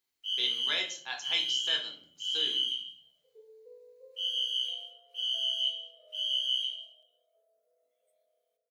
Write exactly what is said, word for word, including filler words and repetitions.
Been read at H seven, soon.